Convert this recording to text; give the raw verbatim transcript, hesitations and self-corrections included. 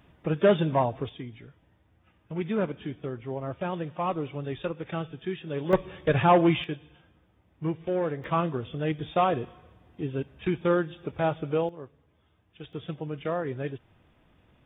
But it does involve procedure. And we do have a two-thirds rule. And our founding fathers, when they set up the Constitution, they looked at how we should move forward in Congress. And they decided, is it two-thirds to pass a bill or just a simple majority? And they decided.